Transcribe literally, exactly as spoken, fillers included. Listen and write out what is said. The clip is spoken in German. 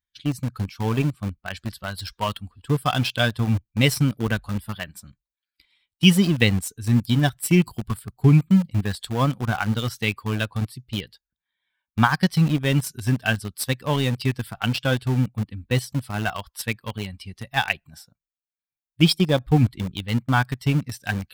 schließend Controlling von beispielsweise Sport- und Kulturveranstaltungen, Messen oder Konferenzen. Diese Events sind je nach Zielgruppe für Kunden, Investoren oder andere Stakeholder konzipiert. Marketing-Events sind also zweckorientierte Veranstaltungen und im besten Falle auch zweckorientierte Ereignisse. Wichtiger Punkt im Event-Marketing ist eine